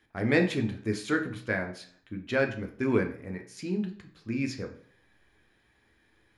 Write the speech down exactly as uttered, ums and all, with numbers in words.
I mentioned this circumstance to Judge Methuen, and it seemed to please him.